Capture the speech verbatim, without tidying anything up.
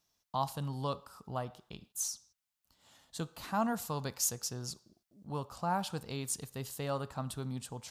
often look like eights. So counterphobic sixes will clash with eights if they fail to come to a mutual